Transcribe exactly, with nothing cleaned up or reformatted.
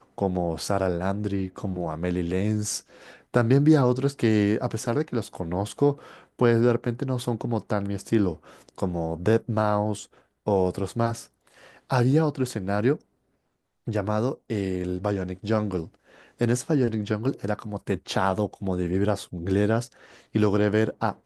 como Sarah Landry, como Amelie Lenz. También vi a otros que, a pesar de que los conozco, pues de repente no son como tan mi estilo, como deadmau five o otros más. Había otro escenario llamado el Bionic Jungle. En ese Bionic Jungle era como techado, como de vibras jungleras, y logré ver a